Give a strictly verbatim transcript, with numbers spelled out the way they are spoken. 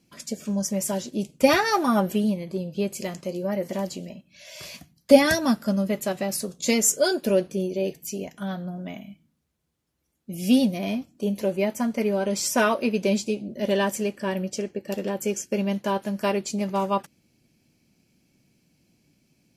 Ce frumos mesaj. Teama vine din viețile anterioare, dragii mei. Teama că nu veți avea succes într-o direcție anume vine dintr-o viață anterioară sau, evident, și din relațiile karmice pe care le-ați experimentat, în care cineva v-a